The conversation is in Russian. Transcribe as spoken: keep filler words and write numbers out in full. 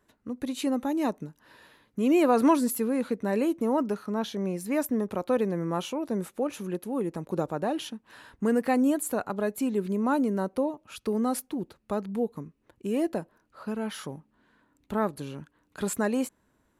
Ну, причина понятна. Не имея возможности выехать на летний отдых нашими известными проторенными маршрутами в Польшу, в Литву или там куда подальше, мы наконец-то обратили внимание на то, что у нас тут, под боком. И это хорошо. Правда же, краснолесие.